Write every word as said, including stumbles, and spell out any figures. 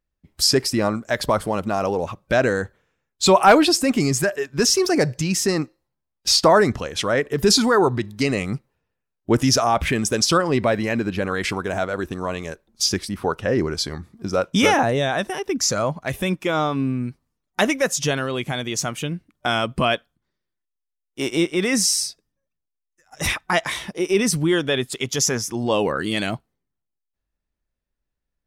sixty on Xbox One, if not a little better. So I was just thinking, is that this seems like a decent starting place, right? If this is where we're beginning with these options, then certainly by the end of the generation, we're going to have everything running at sixty-four K, you would assume. Is that? Yeah, that- yeah, I, th- I think so. I think, um, I think that's generally kind of the assumption, uh, but it, it, it is, I, it is weird that it's, it just says lower, you know?